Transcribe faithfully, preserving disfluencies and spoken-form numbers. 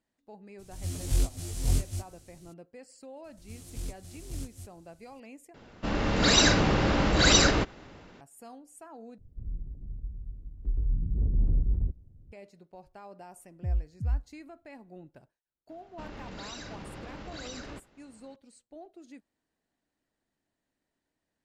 Por meio da repressão, a deputada Fernanda Pessoa disse que a diminuição da violência, ação, saúde. A enquete do portal da Assembleia Legislativa pergunta: como acabar com as cracolândias e os outros pontos de